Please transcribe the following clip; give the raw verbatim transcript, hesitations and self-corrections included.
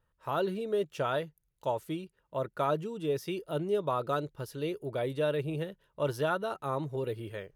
हाल ही में चाय, कॉफ़ी और काजू जैसी अन्य बागान फसलें उगाई जा रही हैं और ज़्यादा आम हो रही हैं।